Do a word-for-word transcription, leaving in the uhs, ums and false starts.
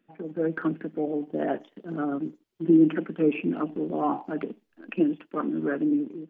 I feel very comfortable that um, the interpretation of the law by the Kansas Department of Revenue is